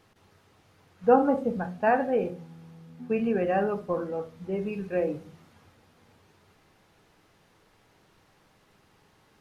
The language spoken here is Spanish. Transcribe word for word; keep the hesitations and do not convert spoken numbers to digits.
Dos meses más tarde, fue liberado por los Devil Rays.